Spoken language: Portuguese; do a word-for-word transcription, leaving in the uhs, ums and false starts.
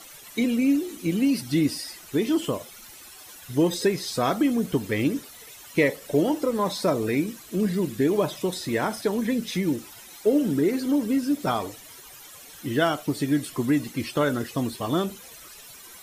e, li, e lhes disse, vejam só, vocês sabem muito bem que é contra nossa lei um judeu associar-se a um gentio, ou mesmo visitá-lo. Já conseguiu descobrir de que história nós estamos falando?